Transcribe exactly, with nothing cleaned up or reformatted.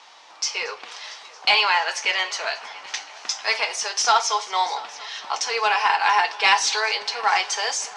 two. Anyway, let's get into it. Okay, so it starts off normal. I'll tell you what I had. I had gastroenteritis,